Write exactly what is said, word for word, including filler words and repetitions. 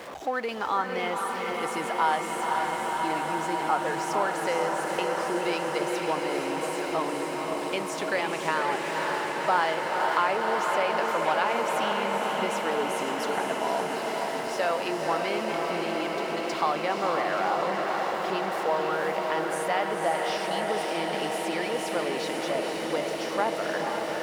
reporting on this. This is us, you know, using other sources, including this woman's own Instagram account. But I will say that from what I have seen, this really seems credible. So a woman named Natalia Marrero came forward and said that she was in a serious relationship with Trevor,